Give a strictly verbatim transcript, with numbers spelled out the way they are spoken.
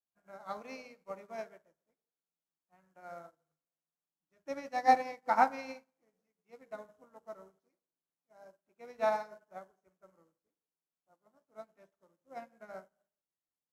आउरी बढ़िबा एबे testing and जते भी जगह रे कहा भी ये भी डाउटफुल लोक रहउची टिके भी जा जा सिम्पटम रहउची अपन तुरंत टेस्ट करू एंड